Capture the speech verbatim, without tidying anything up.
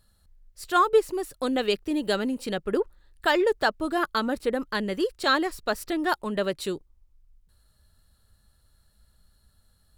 Strabismus ఉన్న వ్యక్తిని గమనించినప్పుడు, కళ్ళు తప్పుగా అమర్చడం అన్నది చాలా స్పష్టంగా ఉండవచ్చు.